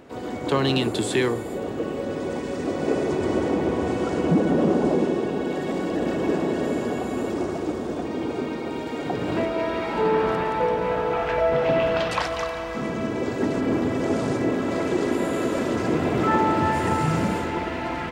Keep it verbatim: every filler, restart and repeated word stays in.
turning into zero.